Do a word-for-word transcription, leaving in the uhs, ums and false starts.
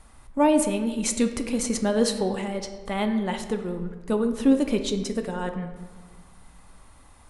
Rising, he stooped to kiss his mother's forehead, then left the room, going through the kitchen to the garden.